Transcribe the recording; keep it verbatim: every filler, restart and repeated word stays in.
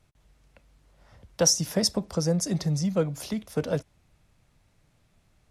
Dass die Facebook-Präsenz intensiver gepflegt wird als